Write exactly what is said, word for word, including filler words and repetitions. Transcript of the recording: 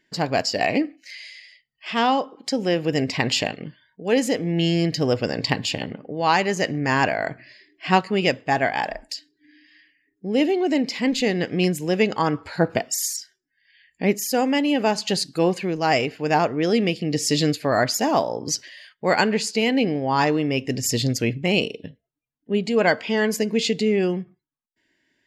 talk about today. How to live with intention. What does it mean to live with intention? Why does it matter? How can we get better at it? Living with intention means living on purpose, right? So many of us just go through life without really making decisions for ourselves or understanding why we make the decisions we've made. We do what our parents think we should do.